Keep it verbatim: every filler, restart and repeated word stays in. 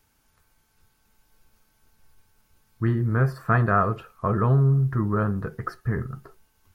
We must find out how long to run the experiment.